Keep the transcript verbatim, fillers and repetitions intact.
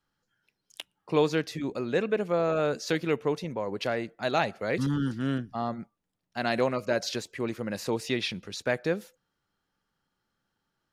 closer to a little bit of a circular protein bar, which I, I like, right? Mm-hmm. Um, and I don't know if that's just purely from an association perspective.